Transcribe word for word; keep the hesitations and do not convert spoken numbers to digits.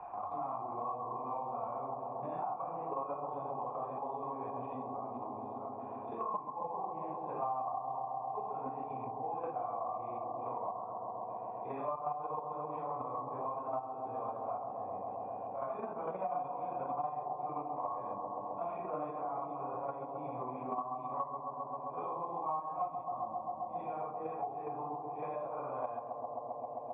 Asi nám budou zároveň nenápadně do této se postavy pozoruje řešení právního místa. Přitom okolně se hlásí, co se mezi tím odehrává v jejich úrovách. Je dvacátého osmého června roku devatenáct set devadesát devět. Prezident premiéra Miloše Zemana je odsunut tlakem. Naši zanedbání klesající výroby domácích roků. Rozhodová nezaměstnanost. Nižer je po sjedu ČSRD